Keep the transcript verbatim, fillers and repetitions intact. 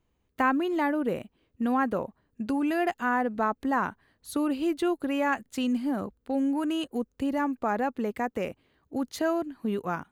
ᱛᱟᱢᱤᱞᱱᱟᱲᱩ ᱨᱮ ᱱᱚᱣᱟ ᱫᱚ ᱫᱩᱞᱟᱹᱲ ᱟᱨ ᱵᱟᱯᱞᱟ ᱥᱩᱨᱦᱤᱡᱩᱜ ᱨᱮᱭᱟᱜ ᱪᱤᱱᱦᱟᱹ ᱯᱚᱝᱜᱩᱱᱤ ᱩᱛᱛᱷᱤᱨᱟᱢ ᱯᱟᱨᱟᱵᱽ ᱞᱮᱠᱟᱛᱮ ᱩᱪᱷᱟᱹᱱ ᱦᱩᱭᱩᱜᱼᱟ ᱾